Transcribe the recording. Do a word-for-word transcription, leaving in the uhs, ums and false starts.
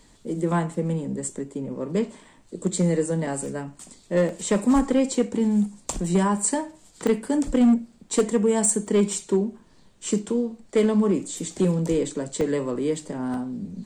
E Divine Feminin, despre tine vorbești, cu cine rezonează, da. Și acum trece prin viață, trecând prin ce trebuia să treci tu și tu te-ai lămurit și știi unde ești, la ce level ești a